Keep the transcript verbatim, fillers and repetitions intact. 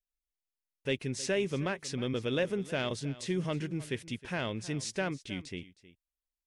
They can save a maximum of eleven thousand two hundred fifty pounds in stamp duty.